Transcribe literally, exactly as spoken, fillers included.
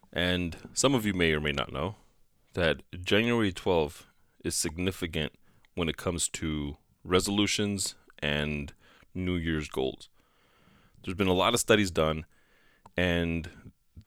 And some of you may or may not know that January twelfth is significant when it comes to resolutions and New Year's goals. There's been a lot of studies done, and